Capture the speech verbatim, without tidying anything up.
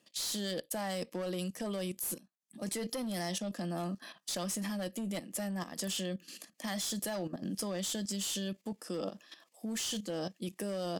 是在柏林克洛伊茨。我觉得对你来说可能熟悉它的地点在哪，就是它是在我们作为设计师不可忽视的一个